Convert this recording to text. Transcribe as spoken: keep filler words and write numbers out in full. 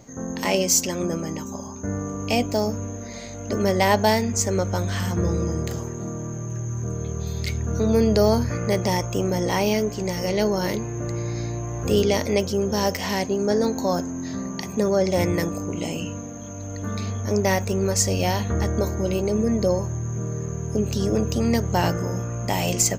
Ayos lang naman ako. Eto, lumalaban sa mapanghamong mundo. Ang mundo na dati malayang ginagalawan, tila naging bahagharing malungkot at nawalan ng kulay. Ang dating masaya at makulay na mundo, unti-unting nagbago dahil sa